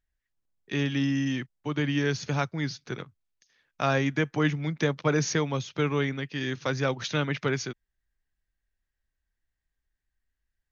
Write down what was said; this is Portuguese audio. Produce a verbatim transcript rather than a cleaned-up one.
ele poderia se ferrar com isso, entendeu? Aí depois de muito tempo apareceu uma super-heroína que fazia algo extremamente parecido.